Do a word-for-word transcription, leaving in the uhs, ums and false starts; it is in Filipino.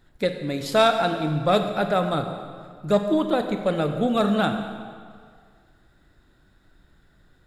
Ket maysa ang imbag a damag, gaputa ti panagungar na.